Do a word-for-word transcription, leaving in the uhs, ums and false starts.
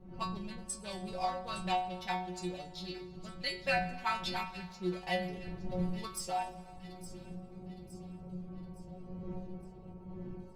A couple minutes ago, we are going back to chapter two of G. Think back to how chapter two ended. Flip side.